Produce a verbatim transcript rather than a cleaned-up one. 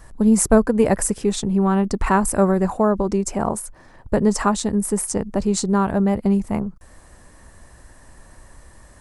When he spoke of the execution, he wanted to pass over the horrible details, but Natasha insisted that he should not omit anything.